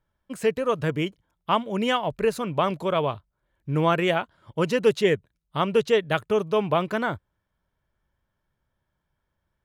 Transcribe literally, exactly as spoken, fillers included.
ᱥᱮᱴᱮᱨᱚᱜ ᱫᱷᱟᱹᱵᱤᱡ ᱟᱢ ᱩᱱᱤᱭᱟᱜ ᱚᱯᱟᱨᱮᱥᱚᱱ ᱵᱟᱢ ᱠᱚᱨᱟᱣᱟ ᱱᱚᱣᱟ ᱨᱮᱭᱟᱜ ᱚᱡᱮ ᱫᱚ ᱪᱮᱫ ? ᱟᱢ ᱫᱚ ᱪᱮᱫ ᱰᱟᱠᱛᱚᱨ ᱫᱚᱢ ᱵᱟᱝ ᱠᱟᱱᱟ ?